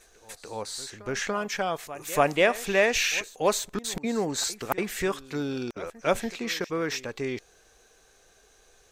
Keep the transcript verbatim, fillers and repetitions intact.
Ostbüschlandschaft. Von der Fläche Ost plus minus drei Viertel öffentliche Bürgerstätte